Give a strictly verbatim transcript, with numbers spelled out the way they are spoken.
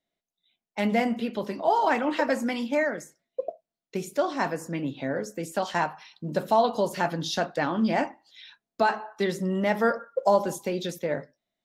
And then people think, oh, I don't have as many hairs. They still have as many hairs. They still have, the follicles haven't shut down yet, but there's never all the stages there.